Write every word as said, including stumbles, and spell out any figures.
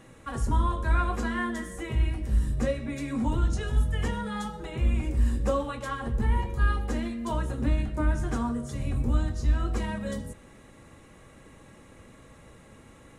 A small girl fantasy, baby, would you still love me? Though I got a big mouth, big voice, and big personality, would you guarantee?